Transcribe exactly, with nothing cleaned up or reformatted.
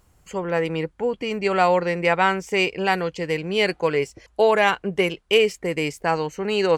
Vladimir Putin dio la orden de avance la noche del miércoles, hora del este de Estados Unidos.